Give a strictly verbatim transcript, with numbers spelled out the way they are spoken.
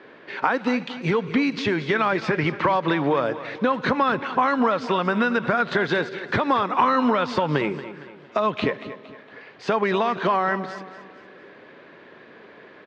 I think he'll beat you. You know, I said he probably would. No, come on, arm wrestle him. And then the pastor says, come on, arm wrestle me. Okay. So we lock arms.